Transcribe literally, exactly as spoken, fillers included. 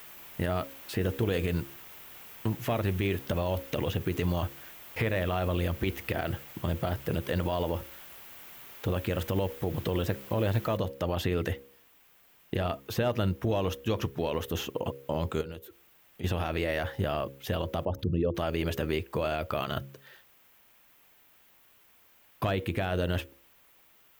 Ja siitä tulikin varsin viihdyttävä ottelu. Se piti mua hereillä aivan liian pitkään. Mä olin päättänyt, että en valvo tuota kierrosta loppuun, mutta oli se, olihan se katsottava silti. Ja Seattlen puolustus, juoksupuolustus on kyllä nyt iso häviäjä ja siellä on tapahtunut jotain viimeisten viikkojen aikana. Kaikki käytännössä